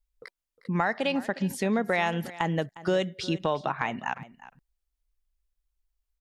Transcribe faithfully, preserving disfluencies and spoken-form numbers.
Marketing for consumer brands and the good people behind them.